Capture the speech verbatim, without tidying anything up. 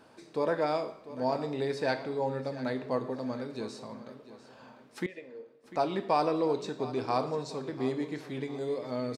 త్వరగా మార్నింగ్ లేసి యాక్టివ్గా ఉండటం, నైట్ పడుకోవడం అనేది చేస్తూ ఉంటారు. ఫీడింగ్, తల్లి పాలల్లో వచ్చే కొద్ది హార్మోన్స్ తోటి బేబీకి ఫీడింగ్